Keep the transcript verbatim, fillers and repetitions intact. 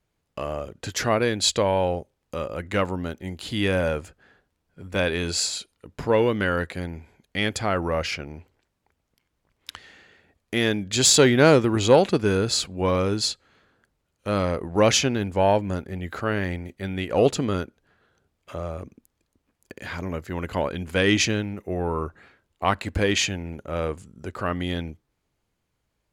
uh, to try to install a, a government in Kiev that is pro-American, anti-Russian. And just so you know, the result of this was uh, Russian involvement in Ukraine in the ultimate, uh, I don't know if you want to call it invasion or occupation of the Crimean